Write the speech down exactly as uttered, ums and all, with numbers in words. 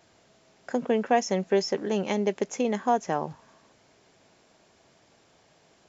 Cochrane Crescent, Prinsep Link and The Patina Hotel